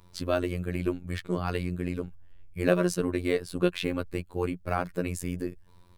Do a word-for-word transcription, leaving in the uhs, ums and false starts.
சிவாலயங்களிலும் விஷ்ணு ஆலயங்களிலும் இளவரசருடைய சுகக்ஷேமத்தைக் கோரி பிரார்த்தனை செய்து